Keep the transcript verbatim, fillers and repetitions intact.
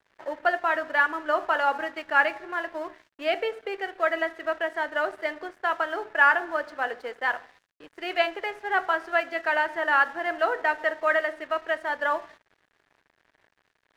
ఉప్పలపాడు గ్రామంలో పలు అభివృద్ధి కార్యక్రమాలకు ఏపీ స్పీకర్ కోడెల శివప్రసాదరావు శంకుస్థాపనలు ప్రారంభోత్సవాలు చేశారు. శ్రీ వెంకటేశ్వర పశు వైద్య కళాశాల ఆధ్వర్యంలో డాక్టర్ కోడెల శివప్రసాదరావు